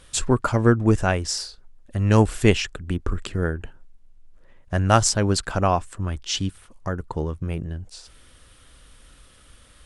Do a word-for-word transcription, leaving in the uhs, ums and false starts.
were covered with ice, and no fish could be procured, and thus I was cut off from my chief article of maintenance.